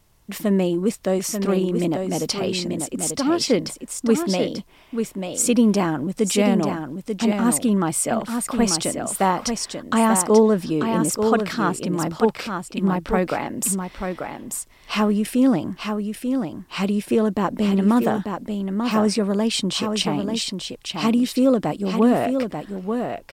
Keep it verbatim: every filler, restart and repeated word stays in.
for me with those three-minute meditations. It started with me, with me sitting down with the journal and asking myself questions that I ask all of you in this podcast, in my book, in my programs. How are you feeling? How are you feeling? How do you feel about being a mother? How is your relationship changed? How do you feel about your work?